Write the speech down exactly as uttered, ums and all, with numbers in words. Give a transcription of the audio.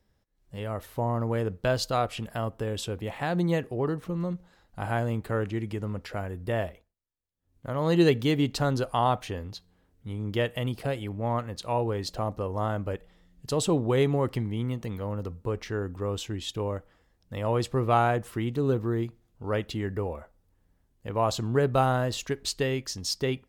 They are far and away the best option out there, so if you haven't yet ordered from them, I highly encourage you to give them a try today. Not only do they give you tons of options, you can get any cut you want, and it's always top of the line, but it's also way more convenient than going to the butcher or grocery store. They always provide free delivery right to your door. They have awesome ribeyes, strip steaks, and steak